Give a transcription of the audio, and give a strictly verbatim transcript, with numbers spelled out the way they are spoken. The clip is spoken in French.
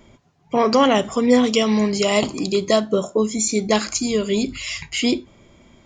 Pendant la Première Guerre mondiale, il est d'abord officier d'artillerie, puis